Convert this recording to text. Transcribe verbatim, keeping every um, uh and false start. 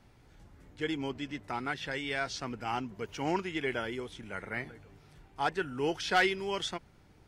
ਜਿਹੜੀ ਮੋਦੀ ਦੀ ਤਾਨਾਸ਼ਾਹੀ ਹੈ, ਸੰਵਿਧਾਨ ਬਚਾਉਣ ਦੀ ਜਿਹੜੀ ਲੜਾਈ ਉਹ ਅਸੀਂ ਲੜ ਰਹੇ ਹਾਂ। ਅੱਜ ਲੋਕਸ਼ਾਹੀ ਨੂੰ ਔਰ